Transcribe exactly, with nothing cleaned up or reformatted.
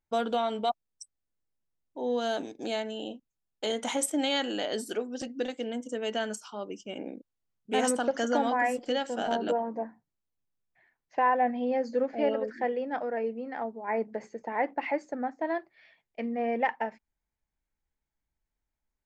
برضو عن بعض. ويعني آه، تحس ان هي ال- الظروف بتجبرك ان انت تبعدي عن اصحابك يعني. انا بيحصل كذا متفقة موقف معاكي وكده في فلو. الموضوع ده. فعلا هي الظروف هي اللي ايوه. بتخلينا قريبين او بعاد، بس ساعات بحس مثلا ان لا،